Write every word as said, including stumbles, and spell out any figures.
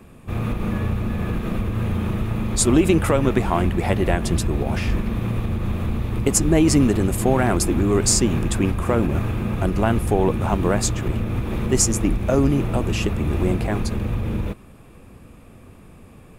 So leaving Cromer behind, we headed out into the Wash. It's amazing that in the four hours that we were at sea between Cromer and landfall at the Humber Estuary, this is the only other shipping that we encountered.